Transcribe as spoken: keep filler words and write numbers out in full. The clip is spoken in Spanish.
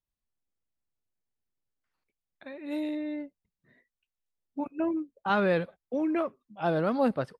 Eh, uno, a ver, uno, a ver, vamos despacio.